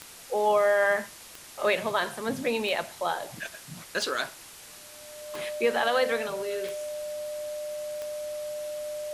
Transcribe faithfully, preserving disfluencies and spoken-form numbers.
or oh wait, hold on, someone's bringing me a plug. That's all right. Because otherwise we're gonna lose